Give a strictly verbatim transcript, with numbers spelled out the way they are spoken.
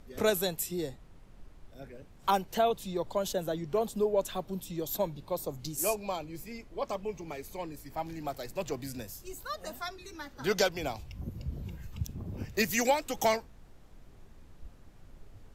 yeah. present here. Okay. And tell to your conscience that you don't know what happened to your son because of this. Young man, you see, what happened to my son is a family matter. It's not your business. It's not a family matter. Do you get me now? If you want to con